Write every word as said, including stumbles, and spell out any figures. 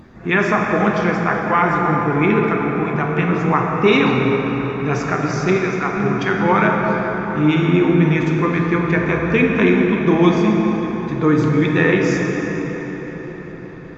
E essa ponte já está quase concluída, está concluído apenas o aterro das cabeceiras da ponte agora, e o ministro prometeu que até trinta e um de doze de dois mil e dez